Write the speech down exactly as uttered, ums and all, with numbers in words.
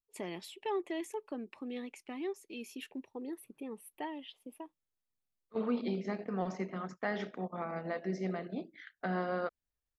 Ça a l'air super intéressant comme première expérience et si je comprends bien, c'était un stage, c'est ça? Oui, exactement. C'était un stage pour euh, la deuxième année.